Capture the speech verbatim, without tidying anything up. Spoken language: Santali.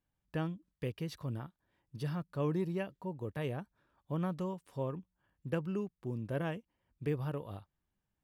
ᱴᱟᱝ ᱯᱮᱠᱮᱡ ᱠᱷᱚᱱᱟᱜ ᱡᱟᱦᱟᱸ ᱠᱟᱹᱣᱰᱤ ᱨᱮᱭᱟᱜ ᱠᱚ ᱜᱚᱴᱟᱭᱟ ᱚᱱᱟ ᱫᱚ ᱯᱷᱚᱨᱢ ᱰᱚᱵᱞᱩ ᱯᱩᱱ ᱫᱟᱨᱟᱭ ᱵᱮᱣᱦᱟᱨᱚᱜᱼᱟ ᱾